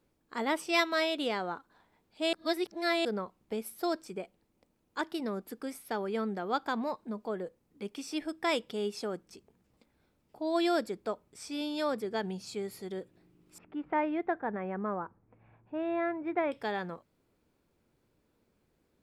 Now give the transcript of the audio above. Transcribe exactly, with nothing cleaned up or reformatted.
嵐山エリアは平安時代の別荘地で、秋の美しさを詠んだ和歌も残る歴史深い景勝地。広葉樹と針葉樹が密集する色彩豊かな山は、平安時代からの